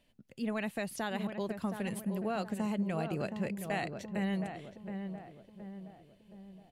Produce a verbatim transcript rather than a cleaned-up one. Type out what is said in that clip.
you know, when I first started, I had all the confidence in the world because I had no idea what to expect. And